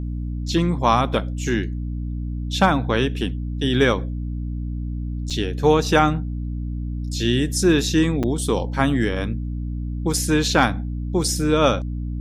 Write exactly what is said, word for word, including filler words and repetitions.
精华短句忏悔品第六，解脱相，即自心无所攀缘，不思善，不思恶，